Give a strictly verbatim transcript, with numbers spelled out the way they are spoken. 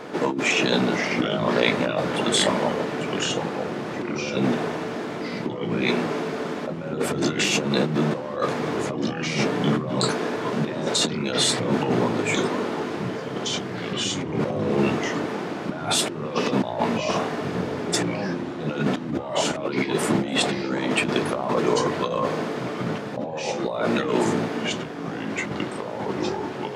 ocean shouting out to someone, to someone, and slowly the physician in the dark, a woman drunk, dancing a stumble on the shore. Stone, master of the Mamba, tell me in a doo-wop how to get from Easton Green to the Commodore Club. All I know